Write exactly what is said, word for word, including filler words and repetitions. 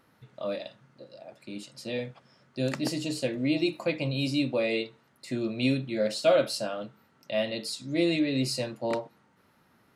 Oh yeah, the applications there. This is just a really quick and easy way to mute your startup sound, and it's really really simple.